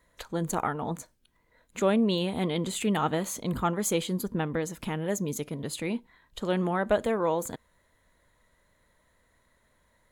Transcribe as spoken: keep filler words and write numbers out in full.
Lindsay Arnold. Join me, an industry novice, in conversations with members of Canada's music industry to learn more about their roles